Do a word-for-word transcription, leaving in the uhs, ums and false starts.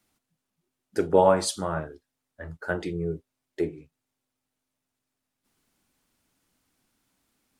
The boy smiled and continued digging.